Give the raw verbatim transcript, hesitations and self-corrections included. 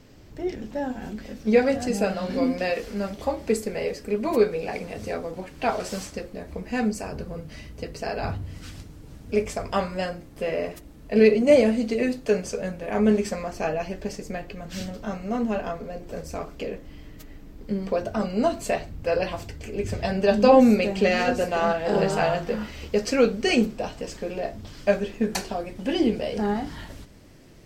Bilder har jag inte. Jag vet ju så någon gång när någon kompis till mig skulle bo i min lägenhet, jag var borta, och sen så typ när jag kom hem så hade hon typ så här liksom använt eh, eller nej, jag hyrde ut den så under, ja men liksom så här, helt plötsligt märker man hur någon annan har använt den saker mm. på ett annat sätt eller haft liksom ändrat om i kläderna eller så här, att det, jag trodde inte att jag skulle överhuvudtaget bry mig. Nej.